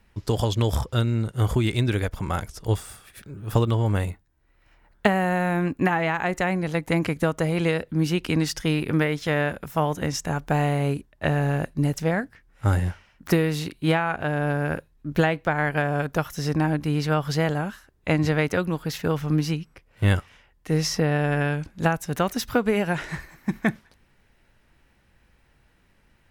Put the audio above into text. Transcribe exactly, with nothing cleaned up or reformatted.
toch alsnog een, een goede indruk hebt gemaakt? Of valt het nog wel mee? Uh, nou ja, uiteindelijk denk ik dat de hele muziekindustrie een beetje valt en staat bij uh, netwerk. Ah, ja. Dus ja, uh, blijkbaar uh, dachten ze, nou, die is wel gezellig. En ze weet ook nog eens veel van muziek. Ja. Dus uh, laten we dat eens proberen.